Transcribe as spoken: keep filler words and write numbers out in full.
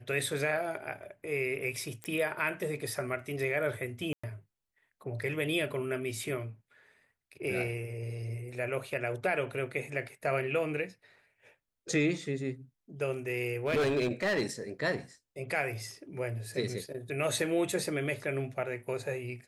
todo eso ya eh, existía antes de que San Martín llegara a Argentina, como que él venía con una misión. Claro. Eh, la logia Lautaro creo que es la que estaba en Londres, Sí, sí, sí. donde, No, bueno, en, en Cádiz, en Cádiz. en Cádiz, bueno, se- Sí, sí. se- no sé mucho, se me mezclan un par de cosas y